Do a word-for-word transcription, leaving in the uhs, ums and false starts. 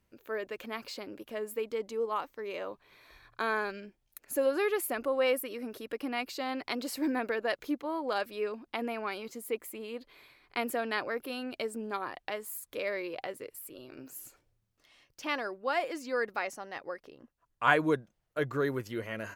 for the connection, because they did do a lot for you. Um, so those are just simple ways that you can keep a connection, and just remember that people love you and they want you to succeed. And so networking is not as scary as it seems. Tanner, what is your advice on networking? I would agree with you, Hannah.